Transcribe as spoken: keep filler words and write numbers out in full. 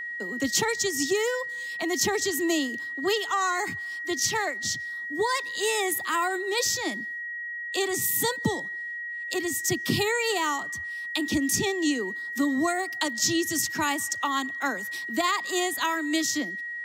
The church is you and the church is me. We are the church. What is our mission? It is simple. It is to carry out and continue the work of Jesus Christ on earth. That is our mission.